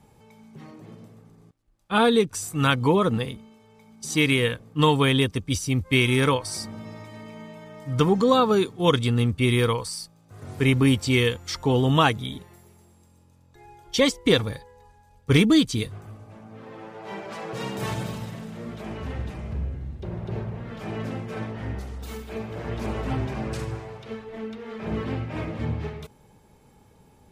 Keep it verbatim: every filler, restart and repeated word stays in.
Алекс Нагорный. Серия «Новая летопись Империи Рос». Двуглавый орден Империи Рос. Прибытие в школу магии. Часть первая. Прибытие.